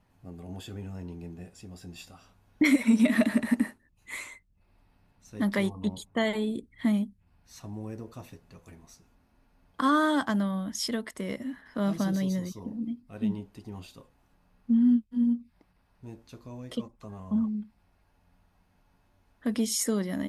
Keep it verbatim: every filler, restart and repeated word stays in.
なんだろう、面白みのない人間ですいませんでした。いや、最なんか近はあの、い行きたい。はい。サモエドカフェってわかります？ああ、あの、白くてふわあ、そうそうふわの犬そうそう。ですよね。はい。あれに行ってきました。うん、うん。めっちゃ可愛か結ったな。構激しそうじゃない